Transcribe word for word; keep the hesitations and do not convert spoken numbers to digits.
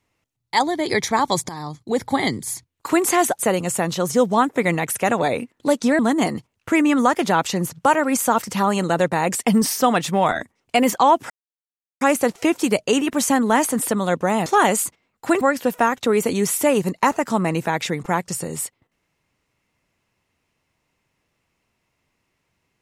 Elevate your travel style with Quince. Quince has setting essentials you'll want for your next getaway, like Your Linen, premium luggage options, buttery soft Italian leather bags, and so much more. And is all pr- priced at fifty to eighty percent less than similar brands. Plus, Quince works with factories that use safe and ethical manufacturing practices.